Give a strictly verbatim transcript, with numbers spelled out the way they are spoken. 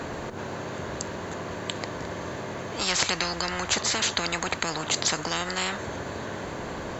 Если долго мучиться, что-нибудь получится. Главное